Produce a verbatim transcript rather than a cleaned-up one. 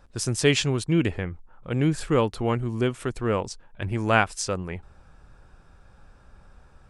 The sensation was new to him, a new thrill to one who lived for thrills, and he laughed suddenly.